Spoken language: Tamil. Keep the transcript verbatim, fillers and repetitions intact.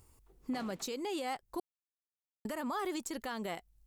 நம்ம சென்னைய நகரமா அறிவிச்சிருக்காங்க.